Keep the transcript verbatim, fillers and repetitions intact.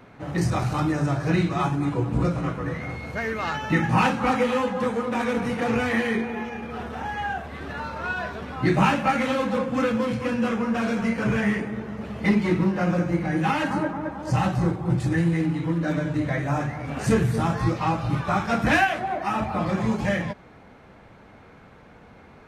इसका खामियाजा गरीब आदमी को भुगतना पड़ेगा। ये भाजपा के लोग जो गुंडागर्दी कर रहे हैं, ये भाजपा के लोग जो पूरे मुल्क के अंदर गुंडागर्दी कर रहे हैं, इनकी गुंडागर्दी का इलाज साथियों कुछ नहीं है। इनकी गुंडागर्दी का इलाज सिर्फ साथियों आपकी ताकत है, आपका वजूद है।